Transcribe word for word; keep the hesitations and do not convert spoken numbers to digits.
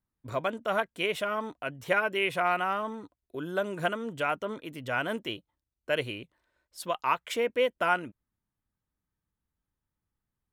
भवन्तः केषाम् अध्यादेशानाम् उल्लङ्घनं जातम् इति जानन्ति तर्हि स्व आक्षेपे तान्